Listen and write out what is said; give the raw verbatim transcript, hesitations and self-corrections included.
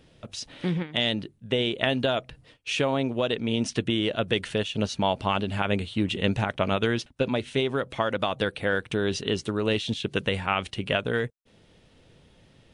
Mm-hmm. And they end up showing what it means to be a big fish in a small pond and having a huge impact on others. But my favorite part about their characters is the relationship that they have together.